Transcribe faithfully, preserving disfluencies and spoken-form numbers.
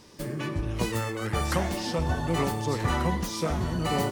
Well, here comes Santa Claus, here comes Santa Claus.